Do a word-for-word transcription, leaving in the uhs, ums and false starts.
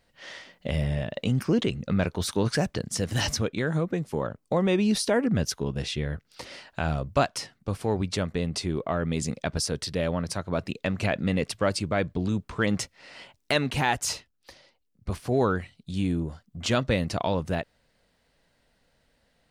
uh, including a medical school acceptance, if that's what you're hoping for. Or maybe you started med school this year. Uh, but before we jump into our amazing episode today, I want to talk about the MCAT Minute, brought to you by Blueprint MCAT. Before you jump into all of that